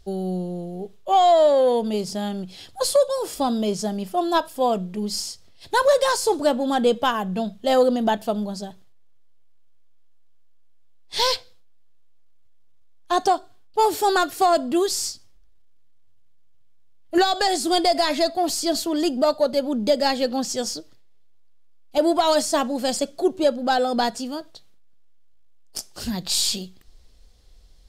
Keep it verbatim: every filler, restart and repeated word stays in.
Oh, oh, mes amis. Moi, souvent, femme, mes amis, femme n'a pas douce. N'a pas garçon prêt pour demander pardon. Là, on me battre femme comme ça. Hein? Attends, pour femme n'a pas douce. L'on besoin de dégager conscience ou lik bon côté pour dégager conscience. Et vous pas ça pour faire ce coup de pied pour ballon bâtiment. Hachi.